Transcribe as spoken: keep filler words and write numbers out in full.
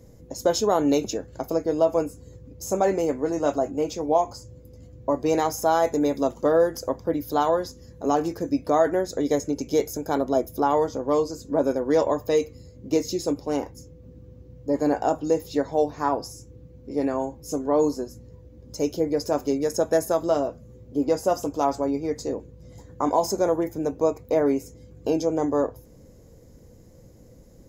especially around nature. I feel like your loved ones, somebody may have really loved like nature walks or being outside. They may have loved birds or pretty flowers. A lot of you could be gardeners, or you guys need to get some kind of like flowers or roses, whether they're real or fake. Get you some plants. They're going to uplift your whole house. You know, some roses. Take care of yourself. Give yourself that self-love. Give yourself some flowers while you're here too. I'm also going to read from the book Aries, angel number